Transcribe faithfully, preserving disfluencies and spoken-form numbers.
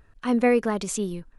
I'm very glad to see you.